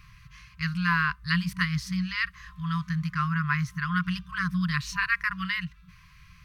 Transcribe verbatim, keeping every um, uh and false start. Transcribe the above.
Es la, la lista de Schindler, una auténtica obra maestra, una película dura. Sara Carbonell.